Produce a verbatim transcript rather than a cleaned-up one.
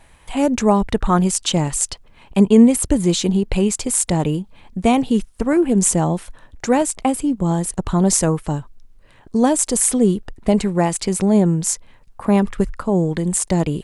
Head dropped upon his chest, and in this position he paced his study. Then he threw himself, dressed as he was, upon a sofa, less to sleep than to rest his limbs, cramped with cold and study.